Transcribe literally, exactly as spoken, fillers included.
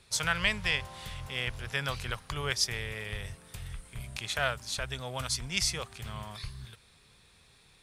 Personalmente eh, pretendo que los clubes eh, que ya, ya tengo buenos indicios, que no